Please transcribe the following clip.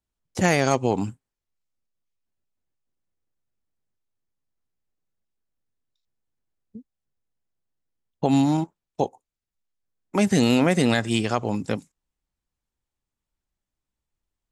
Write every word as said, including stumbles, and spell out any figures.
ใช่ครับผมผมผมไม่ถึงไม่ถึงนาทีครับผมแต่